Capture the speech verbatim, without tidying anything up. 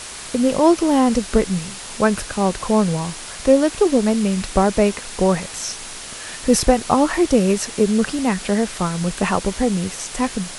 In the old land of Brittany, once called Cornwall, there lived a woman named Barbaik Bourhis, who spent all her days in looking after her farm with the help of her niece Tephany.